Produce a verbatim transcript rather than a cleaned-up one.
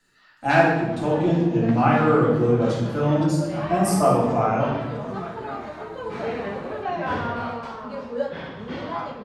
Avid Tolkien admirer of Blue Western films and Slavophile,